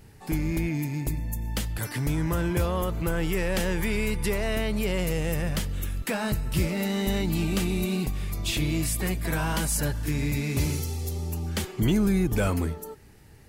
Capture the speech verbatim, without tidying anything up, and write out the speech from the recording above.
Ты, как мимолетное видение, как гений чистой красоты. Милые дамы,